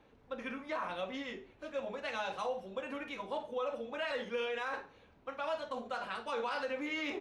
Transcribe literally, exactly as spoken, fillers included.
มันคือทุกอย่างอะพี่ถ้าเกิดผมไม่แต่งงานกับเขาผมไม่ได้ธุรกิจของครอบครัวแล้วผมไม่ได้อะไรอีกเลยนะมันแปลว่าจะถูกตัดหางปล่อยวัดเลยนะพี่